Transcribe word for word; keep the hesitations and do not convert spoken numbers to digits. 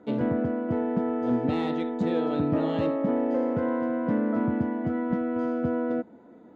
The magic to a ninth.